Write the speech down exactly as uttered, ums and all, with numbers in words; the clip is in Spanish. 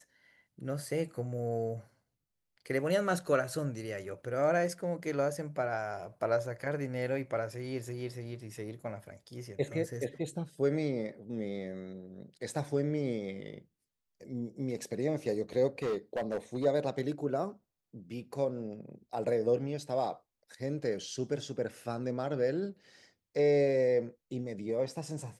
no sé, como que le ponían más corazón, diría yo, pero ahora es como que lo hacen para, para sacar dinero y para seguir, seguir, seguir y seguir con la franquicia. Es que, Entonces, es que esta fue mi, mi, mm, esta fue mi, mi experiencia. Yo creo que cuando fui a ver la película, vi con alrededor mío estaba gente súper, súper fan de Marvel, eh, y me dio esta sensación